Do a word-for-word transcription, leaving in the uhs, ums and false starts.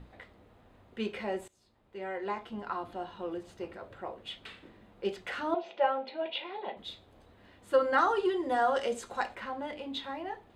because they are lacking of a holistic approach. It comes down to a challenge. So now you know it's quite common in China.